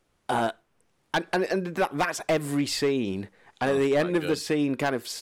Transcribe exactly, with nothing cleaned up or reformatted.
Uh, and and, and that, that's every scene. And oh, at the end of good. the scene, kind of